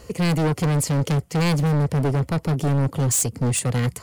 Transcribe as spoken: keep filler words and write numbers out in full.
Rádió kilencvenkettő egy, Venni pedig a Papagéno klasszik műsorát